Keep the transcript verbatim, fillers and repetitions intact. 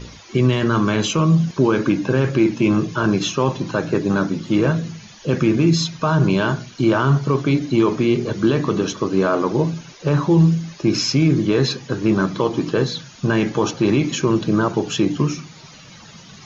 Είναι ένα μέσον που επιτρέπει την ανισότητα και την αδικία, επειδή σπάνια οι άνθρωποι οι οποίοι εμπλέκονται στο διάλογο έχουν τις ίδιες δυνατότητες να υποστηρίξουν την άποψή τους